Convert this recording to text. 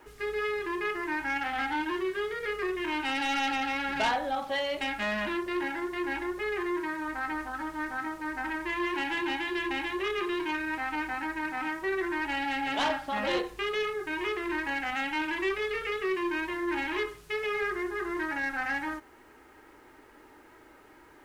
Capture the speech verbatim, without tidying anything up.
Balancer. Rassembler.